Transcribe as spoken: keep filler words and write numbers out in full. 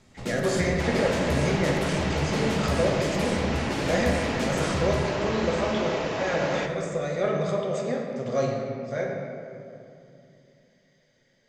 يعني بص، هي الفكره ان هي كتير خطوات كتير، فاهم؟ بس خطوات دي كل خطوه فعلا احنا بس غيرنا خطوه فيها بتتغير، فاهم؟